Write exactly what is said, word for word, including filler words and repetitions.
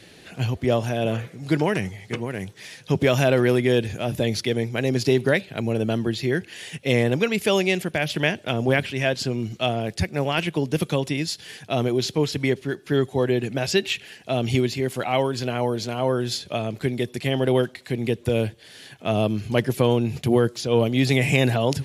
I hope y'all had a good morning. Good morning. Hope y'all had a really good uh, Thanksgiving. My name is Dave Gray. I'm one of the members here, and I'm going to be filling in for Pastor Matt. Um, we actually had some uh, technological difficulties. Um, it was supposed to be a pre- pre-recorded message. Um, he was here for hours and hours and hours. Um, couldn't get the camera to work. Couldn't get the um, microphone to work. So I'm using a handheld,